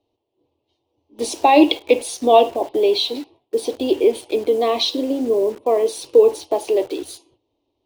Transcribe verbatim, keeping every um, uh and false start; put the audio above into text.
Despite its small population, the city is internationally known for its sports facilities.